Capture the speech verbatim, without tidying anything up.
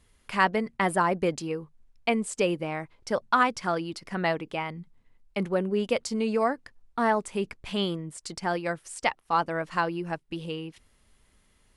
cabin as I bid you, and stay there till I tell you to come out again. And when we get to New York, I'll take pains to tell your stepfather of how you have behaved."